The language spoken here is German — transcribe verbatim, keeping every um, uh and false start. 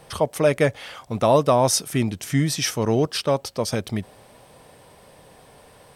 pflegen kann. Und all das findet physisch vor Ort statt. Das hat mit